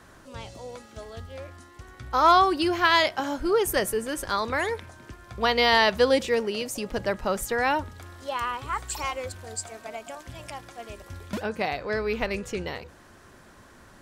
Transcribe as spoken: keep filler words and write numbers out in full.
My old villager. Oh, you had, uh, who is this? Is this Elmer? When a villager leaves, you put their poster out? Yeah, I have Chatter's poster, but I don't think I've put it up. Okay, where are we heading to next?